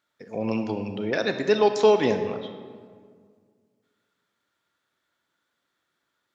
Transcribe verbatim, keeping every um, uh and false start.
E, onun bulunduğu yer. E, bir de Lothlorien var.